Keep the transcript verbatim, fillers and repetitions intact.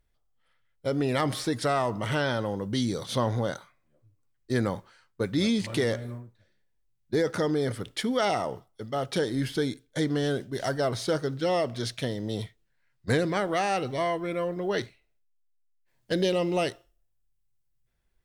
That means I'm six hours behind on a bill somewhere, you know. But these cats, they'll come in for two hours. If I tell you, you say, hey, man, I got a second job just came in. Man, my ride is already on the way. And then I'm like,